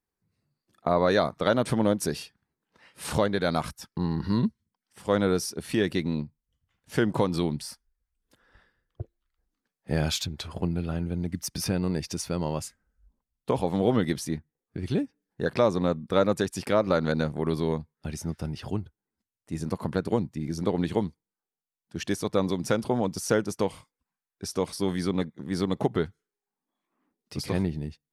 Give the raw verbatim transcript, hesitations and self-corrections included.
Aber ja, dreihundertfünfundneunzig. Freunde der Nacht. Mhm. Freunde des viereckigen Filmkonsums. Ja, stimmt. Runde Leinwände gibt es bisher noch nicht. Das wäre mal was. Doch, auf dem Rummel gibt's die. Wirklich? Ja klar, so eine dreihundertsechzig Grad Leinwände, wo du so... Aber die sind doch dann nicht rund. Die sind doch komplett rund. Die sind doch um dich rum. Du stehst doch dann so im Zentrum und das Zelt ist doch, ist doch so wie so eine, wie so eine Kuppel. Die kenne ich nicht.